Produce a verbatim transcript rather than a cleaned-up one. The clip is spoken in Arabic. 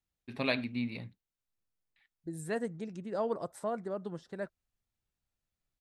اللي طالع جديد يعني. بالذات الجيل الجديد او الاطفال، دي برضو مشكله